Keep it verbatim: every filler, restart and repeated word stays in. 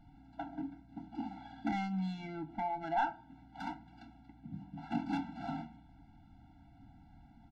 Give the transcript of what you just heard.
and you pull it up.